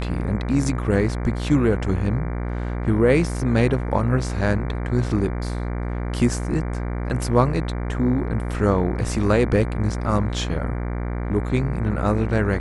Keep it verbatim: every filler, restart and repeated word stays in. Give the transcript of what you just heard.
humility and easy grace peculiar to him, he raised the maid of honor's hand to his lips, kissed it, and swung it to and fro as he lay back in his armchair, looking in another direction.